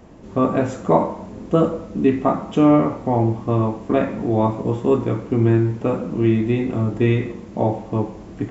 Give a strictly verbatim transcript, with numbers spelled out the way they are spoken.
Her escorted departure from her flat was also documented within a day of her